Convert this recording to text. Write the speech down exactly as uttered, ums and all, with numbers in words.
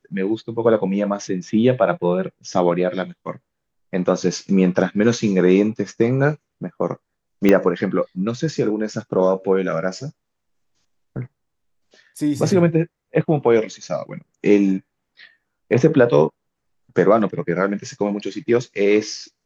me gusta un poco la comida más sencilla para poder saborearla mejor. Entonces, mientras menos ingredientes tenga, mejor. Mira, por ejemplo, no sé si alguna vez has probado pollo a la brasa. Sí, sí. Básicamente es como un pollo rostizado. Bueno, el, este plato peruano, pero que realmente se come en muchos sitios, es